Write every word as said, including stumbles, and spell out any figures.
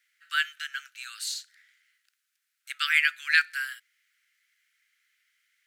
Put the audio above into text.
bando ng Diyos. Di ba kayo nagulat na